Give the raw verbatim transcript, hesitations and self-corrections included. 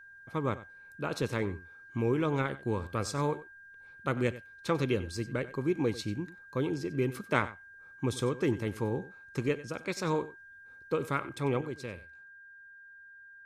pháp luật đã trở thành mối lo ngại của toàn xã hội. Đặc biệt, trong thời điểm dịch bệnh cô vít mười chín có những diễn biến phức tạp, một số tỉnh, thành phố thực hiện giãn cách xã hội, tội phạm trong nhóm người trẻ